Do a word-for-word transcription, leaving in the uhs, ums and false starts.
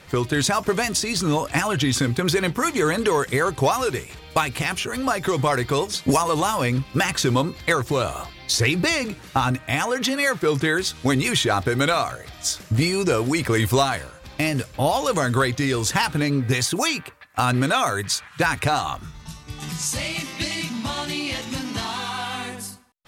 Filters help prevent seasonal allergy symptoms and improve your indoor air quality by capturing microparticles while allowing maximum airflow. Save big on allergen air filters when you shop at Menards. View the weekly flyer and all of our great deals happening this week on Menards dot com. Save big money at Menards.